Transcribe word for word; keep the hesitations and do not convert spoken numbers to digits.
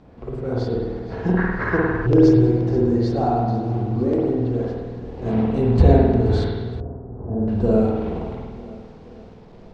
Professor, listening to the sounds of great interest and intentness, and uh,